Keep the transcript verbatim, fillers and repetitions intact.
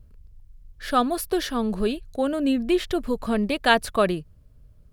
সমস্ত সংঘই কোনও নির্দিষ্ট ভূখণ্ডে কাজ করে।